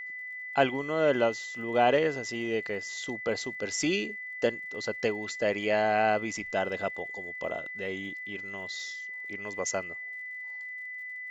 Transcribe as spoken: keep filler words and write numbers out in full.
¿Alguno de los lugares así de que súper, súper sí, te- o sea, te gustaría visitar de Japón como para de ahí irnos, irnos basando?